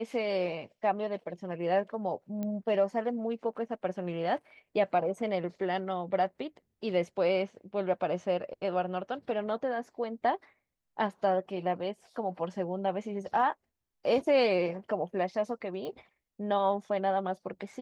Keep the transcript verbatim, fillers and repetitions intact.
ese cambio de personalidad como, mm, pero sale muy poco esa personalidad y aparece en el plano Brad Pitt y después vuelve a aparecer Edward Norton, pero no te das cuenta hasta que la ves como por segunda vez y dices, ah, ese como flashazo que vi no fue nada más porque sí,